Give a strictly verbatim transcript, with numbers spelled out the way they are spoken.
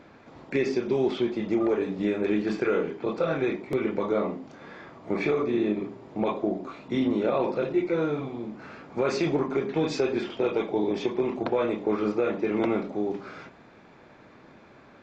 Peste două sute de ore de înregistrări totale, eu le băgam un fel de macuc, inii, alt, adică vă asigur că tot s-a discutat acolo, începând cu banii, cu Jăzdan, terminând cu